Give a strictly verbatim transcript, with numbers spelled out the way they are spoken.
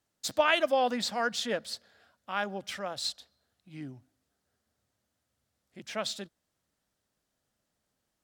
In spite of all these hardships, I will trust you. He trusted